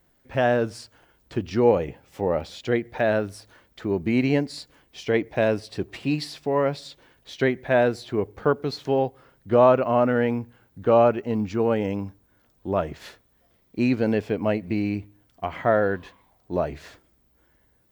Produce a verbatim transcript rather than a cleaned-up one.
paths to joy for us, straight paths to obedience, straight paths to peace for us, straight paths to a purposeful, God-honoring, God-enjoying life, even if it might be a hard life.